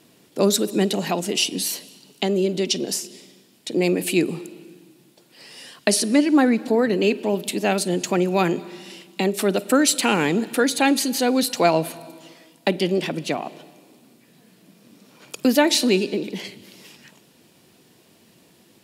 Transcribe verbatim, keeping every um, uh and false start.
those with mental health issues, and the Indigenous, to name a few. I submitted my report in April of two thousand twenty-one, and for the first time, first time since I was twelve, I didn't have a job. It was actually,